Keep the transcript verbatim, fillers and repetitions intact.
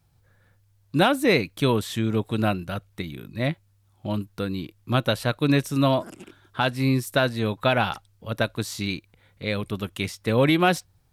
なぜ今日収録なんだっていうね、本当にまた灼熱のハジンスタジオから私、えー、お届けしておりまし